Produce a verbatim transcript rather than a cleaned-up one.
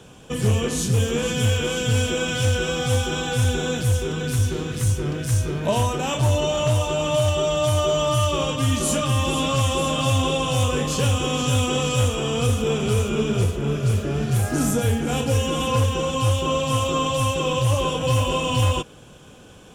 Zeynep